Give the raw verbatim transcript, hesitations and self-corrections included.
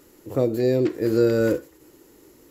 Khabziyam is a